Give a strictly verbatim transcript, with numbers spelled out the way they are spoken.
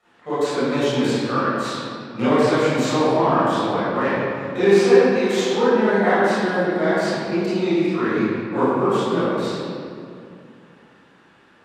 Cook's admission is occurrence. No exception so far, so I read. It is said the extraordinary atmospheric effects of eighteen eighty-three were first noticed